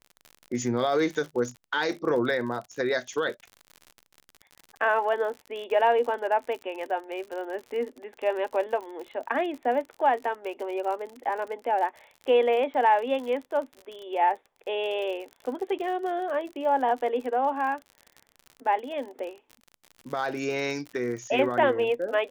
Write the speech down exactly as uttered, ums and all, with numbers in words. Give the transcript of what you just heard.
Y si no la viste, pues hay problema, sería Shrek. Ah, bueno, sí, yo la vi cuando era pequeña también, pero no es, es que me acuerdo mucho. Ay, ¿sabes cuál también que me llegó a, mente, a la mente ahora? Que de hecho la vi en estos días. Eh, ¿Cómo que se llama? Ay, tío, la pelirroja. Valiente. Valiente, sí, Esta Valiente. misma,